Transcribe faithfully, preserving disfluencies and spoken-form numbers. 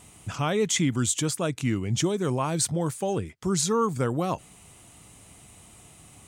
High achievers just like you enjoy their lives more fully, preserve their wealth,